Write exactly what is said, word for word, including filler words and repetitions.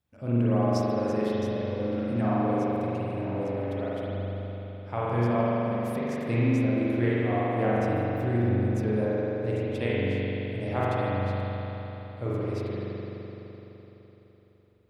under our civilizations, in our ways of thinking, in our ways of interaction, how those are like fixed things that we create our reality through them, and so that they can change, and they have changed over history.